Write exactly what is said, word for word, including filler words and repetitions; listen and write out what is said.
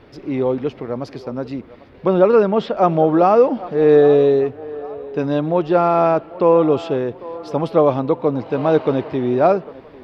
Y hoy los programas que están allí. Bueno, ya lo tenemos amoblado, eh, tenemos ya todos los, eh, estamos trabajando con el tema de conectividad.